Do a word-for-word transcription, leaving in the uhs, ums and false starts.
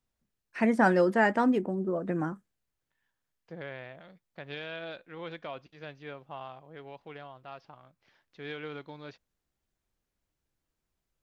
还是想留在当地工作，对吗？对，感觉如果是搞计算机的话，微博互联网大厂九九六的工作